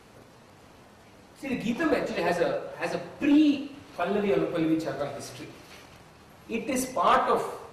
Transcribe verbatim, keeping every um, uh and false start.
See, the Geetam actually has a has a pre-Pallavi Anupallavi Chakra history. It is part of